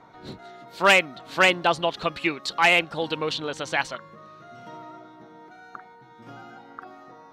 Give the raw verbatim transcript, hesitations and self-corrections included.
Friend. Friend does not compute. I am called Emotionless Assassin.